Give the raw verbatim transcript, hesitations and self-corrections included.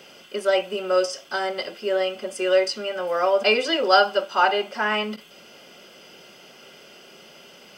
is like the most unappealing concealer to me in the world. I usually love the potted kind.